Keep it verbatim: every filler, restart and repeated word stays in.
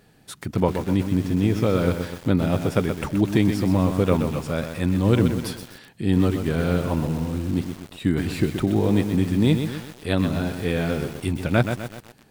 Skal tilbake til nitten nittini, så er det, mener jeg at det er særlig to ting som har forandret seg enormt i Norge anno tjue tjueto og nitten nittini. En er internett.